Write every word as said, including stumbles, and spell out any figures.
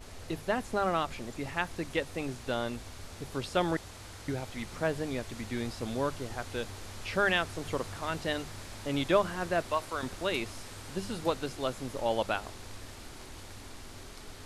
if that's not an option, if you have to get things done, if for some reason you have to be present, you have to be doing some work, you have to churn out some sort of content, and you don't have that buffer in place, this is what this lesson's all about.